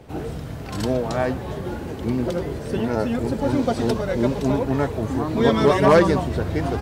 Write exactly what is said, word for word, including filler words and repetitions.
No hay un, señor, una, señor, ¿se puede un pasito para acá, por favor? Una confusión. No, no hay en sus agendas.